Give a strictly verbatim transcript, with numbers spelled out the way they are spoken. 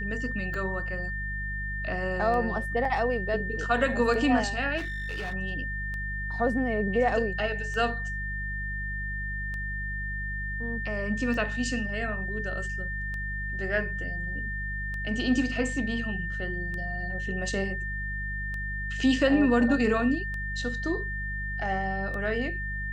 تلمسك من جوه كده. اه آه مؤثرة قوي بجد، بتخرج جواكي تحسيها مشاعر يعني حزن كبيرة انت قوي. اي بالظبط. مم. آه انت ما تعرفيش ان هي موجودة اصلا بجد يعني. انت انت بتحسي بيهم في ال- في المشاهد. في ايوه فيلم برضو بصراحة. ايراني شفته آه قريب،